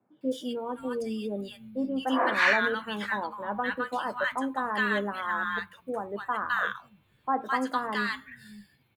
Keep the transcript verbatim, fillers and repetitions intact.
คิดเนาะใจเย็นๆจริงๆปัญหาเรามีทางออกนะบางทีเขาอาจจะต้องการเวลาทบทวนหรือเปล่าเขาอาจจะต้องการ